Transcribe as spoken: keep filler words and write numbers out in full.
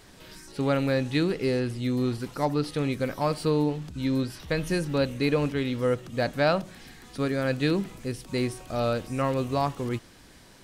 So what I'm going to do is use the cobblestone. You can also use fences, but they don't really work that well. So what you want to do is place a normal block over here.